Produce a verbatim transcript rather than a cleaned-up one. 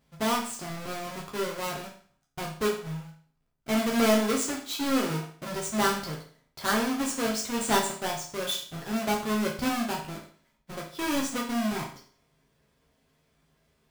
vast under the clear water of Bighorn, and the man whistled cheerily and dismounted, tying his horse to a sassafras bush and unbuckling a tin bucket and a curious-looking net.